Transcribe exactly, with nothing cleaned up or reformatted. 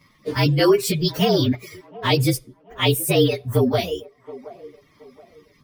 I know it should be Cain. I just, I say it the way.